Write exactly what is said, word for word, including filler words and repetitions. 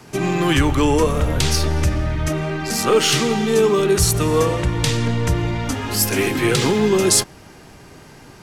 Ну гладь зашумела листва, встрепенулась